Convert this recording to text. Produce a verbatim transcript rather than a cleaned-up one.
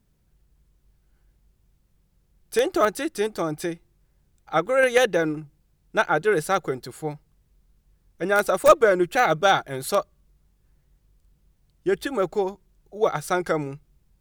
Tentɔnte tentɔnte, agoro reyɛ dɛ no na ade resa akwantufo. Anyansafoɔ baanu twa aba a ɛnsɔ. Yetu mako wɔ asanka mu.